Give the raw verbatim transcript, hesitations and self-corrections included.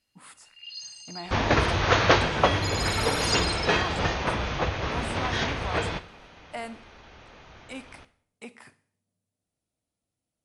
oeft in mijn hoofd. En ik, ik